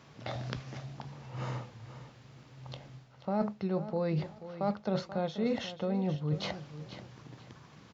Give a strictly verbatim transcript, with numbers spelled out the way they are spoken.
факт любой факт расскажи что нибудь